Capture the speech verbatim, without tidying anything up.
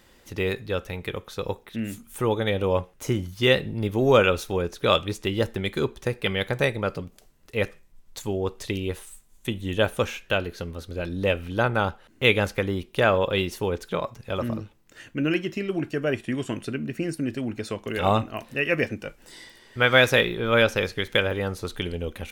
till det jag tänker också. Och mm. frågan är då tio nivåer av svårighetsgrad. Visst, det är jättemycket att upptäcka, men jag kan tänka mig att de ett, två, tre, fyra första liksom, vad ska man säga, levlarna är ganska lika och i svårighetsgrad i alla fall. Mm. Men de lägger till olika verktyg och sånt, så det, det finns nog lite olika saker att göra. Ja. Men, ja, jag, jag vet inte. Men vad jag säger, vad jag säger, ska vi spela här igen så skulle vi nog kanske